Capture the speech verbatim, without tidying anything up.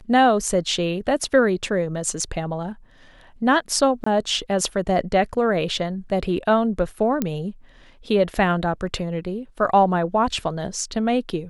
"No," said she, "that's very true, Missus Pamela. Not so much as for that declaration that he owned before me. He had found opportunity, for all my watchfulness, to make you.